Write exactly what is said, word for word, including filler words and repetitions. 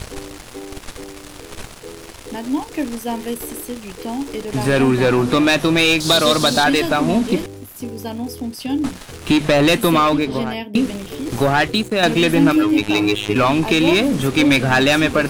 Maintenant que vous investissez du temps et de l'argent, जरूर जरूर तो मैं तुम्हें एक बार और बता देता हूँ कि si vos annonces fonctionnent, कि पहले तुम आओगे गुवाहाटी, गुवाहाटी से अगले दिन हम लोग निकलेंगे शिलोंग के लिए, जो कि मेघालय में पड़ता